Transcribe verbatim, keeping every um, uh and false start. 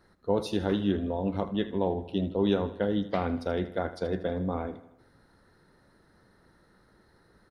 嗰次喺元朗合益路見到有雞蛋仔格仔餅賣